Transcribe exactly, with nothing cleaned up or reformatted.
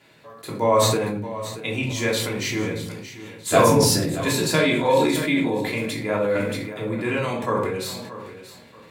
to Boston, and he just finished shooting. So, that's insane. Just to tell you, all these people came together, and we did it on purpose.